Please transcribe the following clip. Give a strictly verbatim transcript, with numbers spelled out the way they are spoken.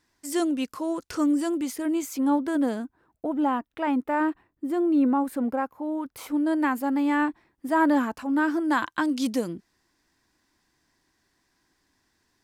जों बिखौ थोंजों बिसोरनि सिङाव दोनो, अब्ला क्लायेन्टआ जोंनि मावसोमग्राखौ थिसननो नाजानाया जानो हाथावना होन्ना आं गिदों।